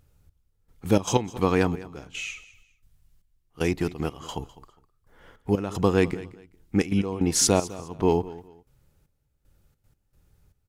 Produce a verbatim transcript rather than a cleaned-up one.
והחום כבר היה מורגש. ראיתי אותו מרחוק. הוא הלך ברגל, מעילו ניסה על חרבו.